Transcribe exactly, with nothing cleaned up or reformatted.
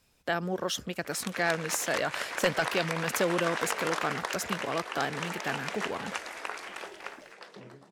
tämä murros, mikä tässä on käynnissä, ja sen takia mun mielestä se uuden opiskelu kannattaisi niin kuin aloittaa enemmänkin tänään kuin huomenna.